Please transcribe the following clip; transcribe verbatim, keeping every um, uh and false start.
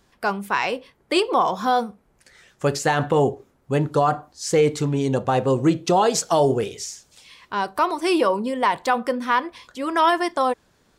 cần phải tiến bộ hơn. For example, when God said to me in the Bible, rejoice always. À, có một thí dụ như là trong Kinh Thánh, Chúa nói với tôi